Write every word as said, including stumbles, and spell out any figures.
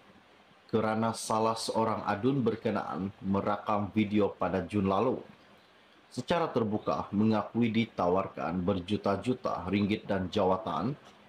kerana salah seorang adun berkenaan merakam video pada Jun lalu. Secara terbuka mengakui ditawarkan berjuta-juta ringgit dan jawatan